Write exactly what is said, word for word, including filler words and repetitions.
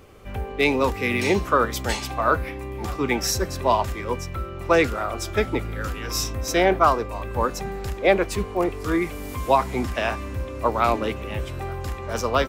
being located in Prairie Springs Park, including six ball fields, playgrounds, picnic areas, sand volleyball courts, and a two point three walking path around Lake Angela. As a life